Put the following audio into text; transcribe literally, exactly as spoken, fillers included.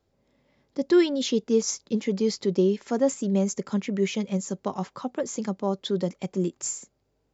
the two initiatives introduced today further cements the contribution and support of corporate Singapore to the athletes